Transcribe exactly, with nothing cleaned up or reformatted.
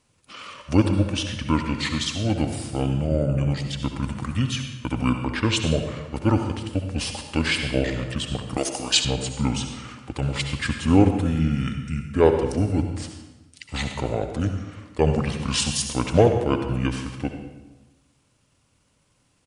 В этом выпуске тебя ждет шесть выводов, но мне нужно тебя предупредить, это будет по-честному. Во-первых, этот выпуск точно должен идти с маркировкой восемнадцать плюс, потому что четвертый и пятый вывод жутковатый, там будет присутствовать мат, поэтому если кто-то